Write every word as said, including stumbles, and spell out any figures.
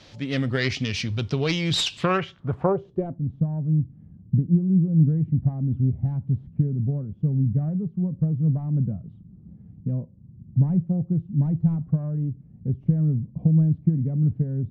the immigration issue. But the way you first, the first step in solving the illegal immigration problem is we have to secure the border. So regardless of what President Obama does, you know, my focus, my top priority as Chairman of Homeland Security Government Affairs